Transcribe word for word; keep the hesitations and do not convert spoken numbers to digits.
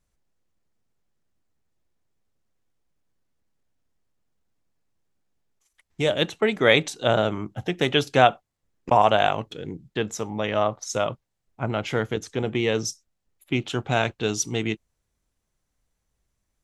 Yeah, it's pretty great. Um, I think they just got bought out and did some layoffs, so I'm not sure if it's going to be as feature packed as maybe